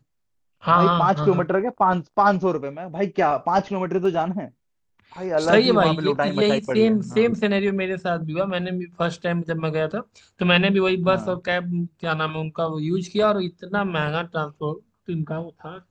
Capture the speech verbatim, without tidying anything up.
हाँ भाई हाँ पांच हाँ हाँ। किलोमीटर के पांच पांच सौ रुपए में, भाई क्या पांच किलोमीटर तो जाना है। भाई अलग सही है ही भाई, वहां पे ये लुटाई यही मचाई पड़ी है। सेम हाँ सेम सिनेरियो मेरे साथ भी हुआ। मैंने भी फर्स्ट टाइम जब मैं गया था, तो मैंने भी वही बस और हाँ कैब क्या नाम है उनका यूज किया, और इतना महंगा ट्रांसपोर्ट इनका वो था।